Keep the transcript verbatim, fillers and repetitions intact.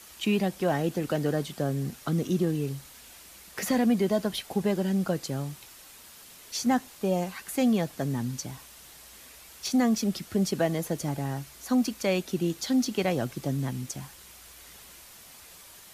주일학교 아이들과 놀아주던 어느 일요일, 그 사람이 느닷없이 고백을 한 거죠. 신학대 학생이었던 남자. 신앙심 깊은 집안에서 자라 성직자의 길이 천직이라 여기던 남자.